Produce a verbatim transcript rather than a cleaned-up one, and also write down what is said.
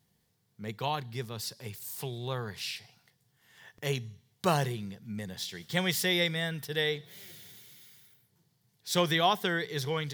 May God give us a flourishing, a budding ministry. Can we say amen today? So the author is going to